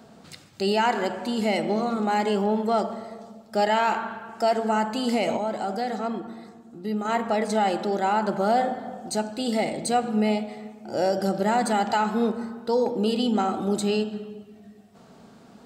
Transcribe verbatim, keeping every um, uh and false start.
तैयार रखती है, वह हमारे होमवर्क करा करवाती है और अगर हम बीमार पड़ जाए तो रात भर जगती है। जब मैं घबरा जाता हूँ तो मेरी माँ मुझे